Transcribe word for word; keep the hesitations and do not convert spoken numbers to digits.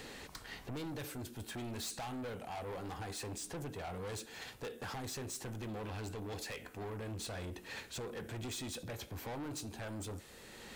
The main difference between the standard arrow and the high sensitivity arrow is that the high sensitivity model has the WATEC board inside, so it produces better performance in terms of